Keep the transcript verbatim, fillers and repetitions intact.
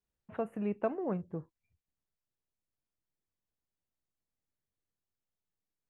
facilita muito.